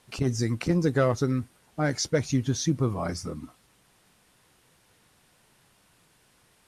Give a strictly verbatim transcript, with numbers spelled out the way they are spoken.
Kids in kindergarten, I expect you to supervise them.